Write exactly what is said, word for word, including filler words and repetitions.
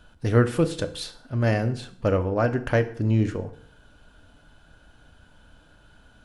They heard footsteps, a man's, but of a lighter type than usual.